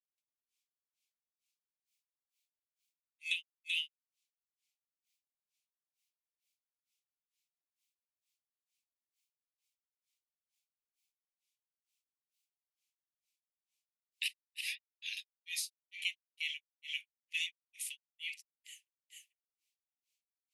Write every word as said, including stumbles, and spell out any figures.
Pues, que que lo que lo que